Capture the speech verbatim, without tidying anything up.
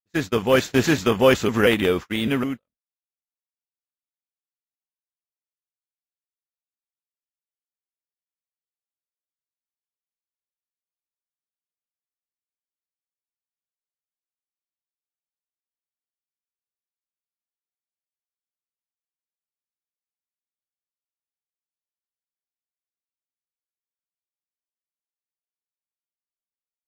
This is the voice, this is the voice of Radio Free Naruto.